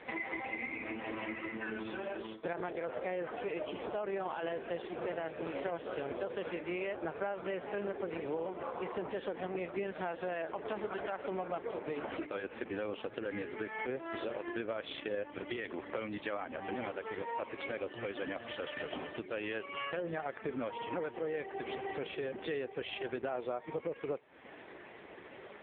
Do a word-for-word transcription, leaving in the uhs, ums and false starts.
Brama Grodzka jest historią, ale też i teraźniejszością. To, co się dzieje, naprawdę jest pełne podziwu. Jestem też ogromnie wdzięczna, że od czasu do czasu mogła tu być. To jest jubileusz o tyle niezwykły, że odbywa się w biegu, w pełni działania. To nie ma takiego statycznego spojrzenia w przeszłość. Tutaj jest pełnia aktywności, nowe projekty, wszystko się dzieje, coś się wydarza i po prostu